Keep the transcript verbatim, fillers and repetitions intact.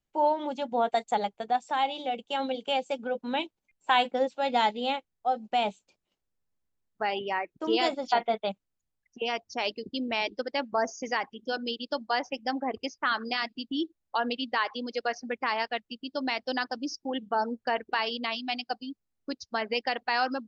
वो मुझे बहुत अच्छा लगता था। सारी लड़कियां मिलके ऐसे ग्रुप में साइकिल्स पर जा रही हैं और बेस्ट। भाई यार तुम ये कैसे अच्छा जाते थे? ये अच्छा है, क्योंकि मैं तो पता है बस से जाती थी, और मेरी तो बस एकदम घर के सामने आती थी। और मेरी दादी मुझे बस में बिठाया करती थी, तो मैं तो ना कभी स्कूल बंक कर पाई, ना ही मैंने कभी कुछ मजे कर पाए। और मैं